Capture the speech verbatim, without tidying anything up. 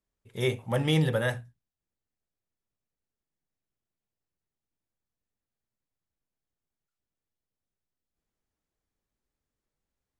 ايه امال مين اللي بناه؟